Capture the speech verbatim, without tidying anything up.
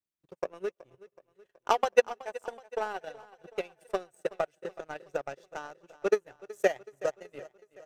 Estou falando aqui. Há uma demarcação clara do que é a infância para os personagens abastados. Por exemplo, Sérgio, do Ateneu.